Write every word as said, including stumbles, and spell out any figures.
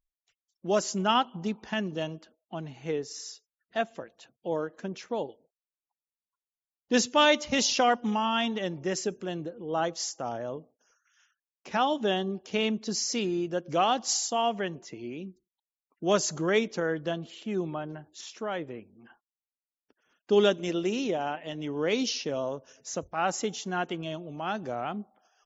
was not dependent on his effort or control. Despite his sharp mind and disciplined lifestyle, Calvin came to see that God's sovereignty was greater than human striving. Tulad ni Leah and ni Rachel sa passage natin ngayong umaga,